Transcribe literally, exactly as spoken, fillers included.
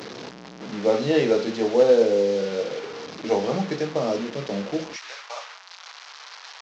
il va venir, il va te dire ouais, euh, genre vraiment que t'aimes pas, admettons t'es en cours, tu